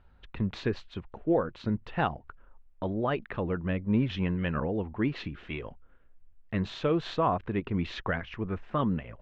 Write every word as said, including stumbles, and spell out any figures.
consists of quartz and talc, a light-colored magnesian mineral of greasy feel, and so soft that it can be scratched with a thumbnail.